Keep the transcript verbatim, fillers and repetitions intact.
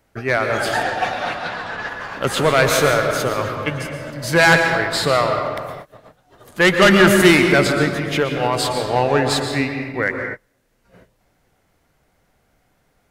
Yeah, that's that's what I said. So ex exactly. So think on your feet. That's what they teach you in law school. Always speak quick.